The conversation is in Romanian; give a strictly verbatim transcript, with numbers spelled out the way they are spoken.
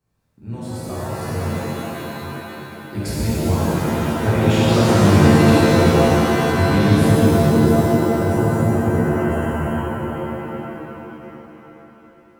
Nu o să stau să explic oamenii care ești să